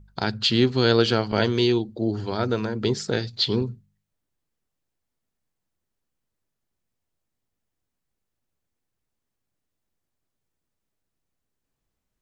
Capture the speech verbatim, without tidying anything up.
Ativa, ela já vai meio curvada, né? Bem certinho.